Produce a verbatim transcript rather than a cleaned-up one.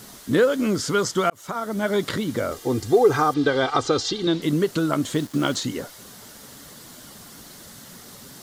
Nirgends wirst du erfahrenere Krieger und wohlhabendere Assassinen in Mittelland finden als hier.